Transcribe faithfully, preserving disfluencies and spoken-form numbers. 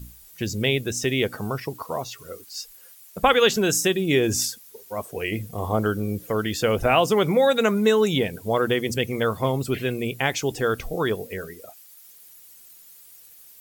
which has made the city a commercial crossroads. The population of the city is roughly one hundred thirty so thousand, with more than a million Waterdhavians making their homes within the actual territorial area.